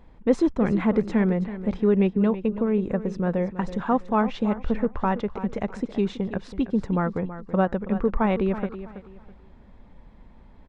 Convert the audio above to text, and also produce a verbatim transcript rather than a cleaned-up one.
Mister Thornton had determined that he would make no inquiry of his mother as to how far she had put her project into execution of speaking to Margaret about the impropriety of her